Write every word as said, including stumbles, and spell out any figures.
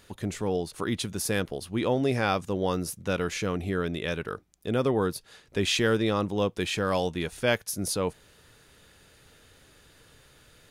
controls for each of the samples. We only have the ones that are shown here in the editor. In other words, they share the envelope, they share all of the effects, and so